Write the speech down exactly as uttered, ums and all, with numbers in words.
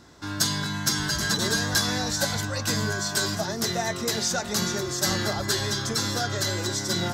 Starts breaking loose, you'll find me back here sucking juice. I'll probably need two fucking ace tonight.